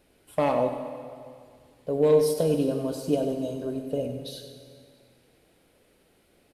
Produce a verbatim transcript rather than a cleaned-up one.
Foul. The whole stadium was yelling angry things.